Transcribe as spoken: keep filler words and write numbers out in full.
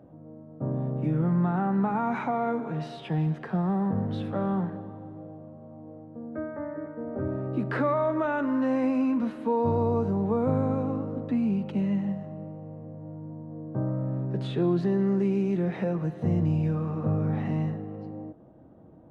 You remind my heart where strength comes from. You called my name before the world began. A chosen leader held within your hand.